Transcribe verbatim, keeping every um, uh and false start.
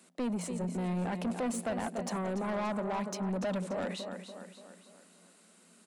Be this as it may, I confess that at the time I rather liked him the better for it.